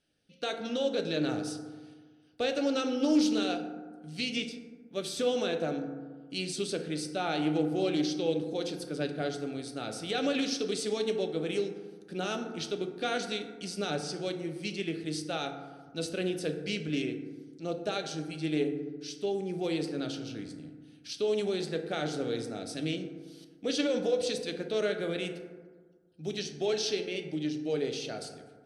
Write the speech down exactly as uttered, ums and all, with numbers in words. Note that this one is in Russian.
Так много для нас. Поэтому нам нужно видеть во всем этом Иисуса Христа, Его волю, что Он хочет сказать каждому из нас. И я молюсь, чтобы сегодня Бог говорил к нам, и чтобы каждый из нас сегодня видели Христа на страницах Библии, но также видели, что у Него есть для нашей жизни, что у Него есть для каждого из нас. Аминь. Мы живем в обществе, которое говорит: будешь больше иметь, будешь более счастлив.